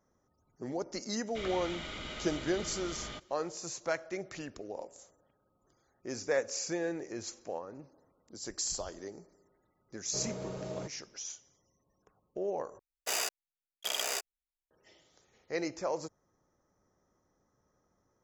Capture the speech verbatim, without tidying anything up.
And what the evil one convinces unsuspecting people of is that sin is fun, it's exciting, there's secret pleasures. Or, and he tells us